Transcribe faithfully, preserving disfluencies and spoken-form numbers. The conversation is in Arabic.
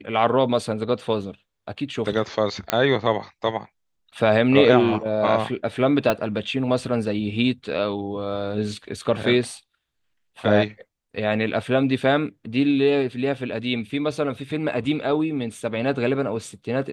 العراب مثلا، ذا جاد فازر، اكيد ده شفته. جاد فاز، ايوه طبعا طبعا. فاهمني رائعه اه. الافلام بتاعت الباتشينو مثلا زي هيت او آه، آه، سكارفيس. ف ايوه. يعني الافلام دي فاهم، دي اللي ليها في القديم. في مثلا في فيلم قديم قوي من السبعينات غالبا او الستينات